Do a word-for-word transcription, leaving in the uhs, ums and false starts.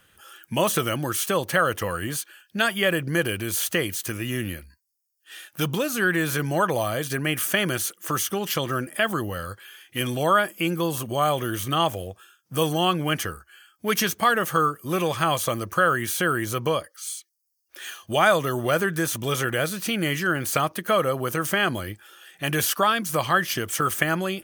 Most of them were still territories, not yet admitted as states to the Union. The blizzard is immortalized and made famous for schoolchildren everywhere in Laura Ingalls Wilder's novel, The Long Winter, which is part of her Little House on the Prairie series of books. Wilder weathered this blizzard as a teenager in South Dakota with her family and describes the hardships her family